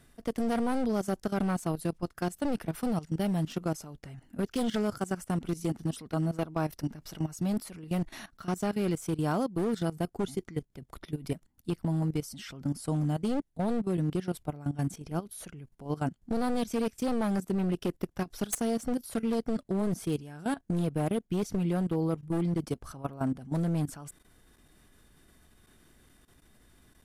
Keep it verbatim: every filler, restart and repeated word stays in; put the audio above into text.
Тыңдарман, бұл Азаттық арнасы аудиоподкасты, микрофон алдында Мәншүк Асаутай. Өткен жылы Қазақстан президенті Нұрсұлтан Назарбаевтың тапсырмасымен түсірілген Қазақ елі сериалы биыл жазда көрсетіледі деп күтілуде. екі мың он бесінші жылдың соңына дейін он бөлімге жоспарланған сериал түсіріліп болған. Мұнан ертеректе маңызды мемлекеттік тапсырыс аясында түсірілетін он серияға небәрі бес миллион доллар бөлінді деп хабарланды. Мұнымен салыстырғанда